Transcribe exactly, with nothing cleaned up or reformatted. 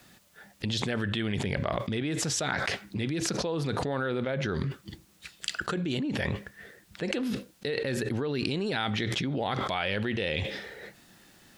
and just never do anything about it. Maybe it's a sock. Maybe it's the clothes in the corner of the bedroom. It could be anything. Think of it as really any object you walk by every day